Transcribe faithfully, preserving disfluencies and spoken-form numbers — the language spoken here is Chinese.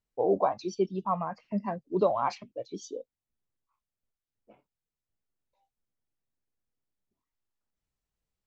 博物馆这些地方吗？看看古董啊什么的这些。